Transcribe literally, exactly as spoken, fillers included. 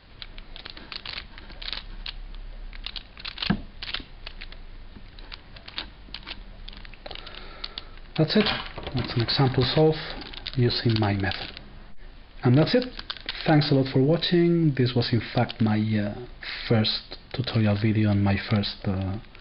That's it. That's an example solve using my method. And that's it. Thanks a lot for watching. This was in fact my uh, first tutorial video and my first uh,